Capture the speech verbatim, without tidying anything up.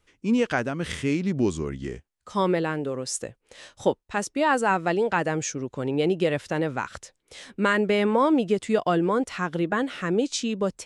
این یه قدم خیلی بزرگه. کاملا درسته. خب پس بیا از اولین قدم شروع کنیم، یعنی گرفتن وقت. منبع ما میگه توی آلمان تقریباً همه چی با